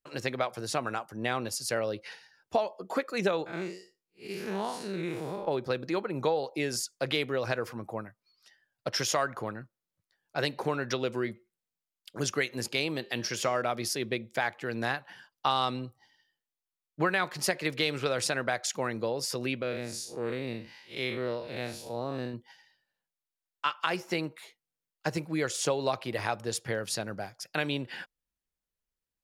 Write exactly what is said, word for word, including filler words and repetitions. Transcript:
to think about for the summer, not for now necessarily. Paul, quickly though, oh, we played, but the opening goal is a Gabriel header from a corner, a Trossard corner. I think corner delivery was great in this game, and, and Trossard obviously a big factor in that. Um, we're now consecutive games with our center back scoring goals. Saliba is Gabriel is on. I, I think I think we are so lucky to have this pair of center backs, and I mean.